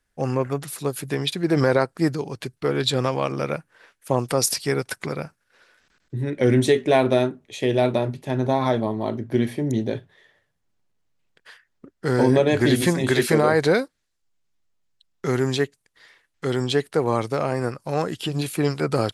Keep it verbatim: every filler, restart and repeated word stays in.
Onun adı da Fluffy demişti. Bir de meraklıydı o tip böyle canavarlara, fantastik yaratıklara. Hı hı. Örümceklerden, şeylerden bir tane daha hayvan vardı. Griffin miydi? Ee, Onların hep Griffin, ilgisini Griffin çekiyordu. ayrı. Örümcek, Örümcek de vardı aynen. Ama ikinci filmde daha